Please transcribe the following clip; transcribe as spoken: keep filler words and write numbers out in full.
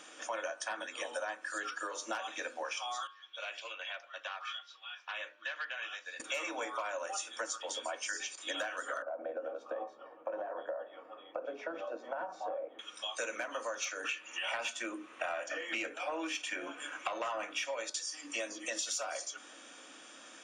pointed out time and again that I encourage girls not to get abortions, that I told them to have adoptions. I have never done anything that in any way violates the principles of my church. In that regard, I've made other mistakes, but in that regard. But the church does not say that a member of our church has to uh, be opposed to allowing choice in, in society.